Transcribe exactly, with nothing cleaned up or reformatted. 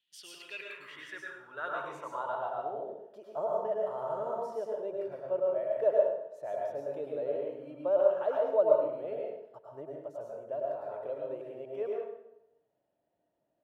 सोचकर खुशी से भूला नहीं समा रहा हूँ कि अब मैं आराम से अपने घर पर बैठकर सैमसंग के नए टीवी पर हाई क्वालिटी में अपने पसंदीदा कार्यक्रम देखने के